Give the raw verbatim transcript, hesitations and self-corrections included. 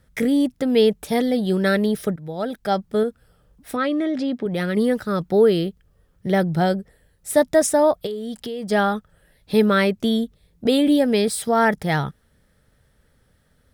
क्रीत में थियल यूनानी फुटबॉल कप फाइनल जी पुॼाणीअ खां पोइ लॻभॻ सत सौ एईके जा हिमायती ॿेड़ीअ में सुवार थिया।